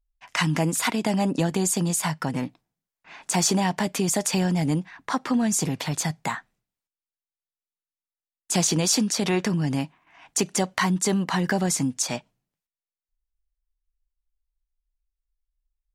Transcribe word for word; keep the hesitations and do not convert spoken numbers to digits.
강간 살해당한 여대생의 사건을 자신의 아파트에서 재현하는 퍼포먼스를 펼쳤다. 자신의 신체를 동원해 직접 반쯤 벌거벗은 채